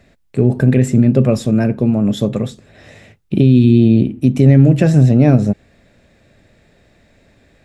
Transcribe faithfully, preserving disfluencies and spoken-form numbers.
que buscan crecimiento personal como nosotros. Y, y tiene muchas enseñanzas.